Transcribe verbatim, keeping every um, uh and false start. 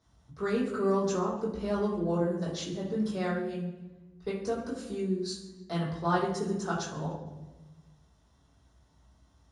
Brave girl dropped the pail of water that she had been carrying, picked up the fuse, and applied it to the touch hole.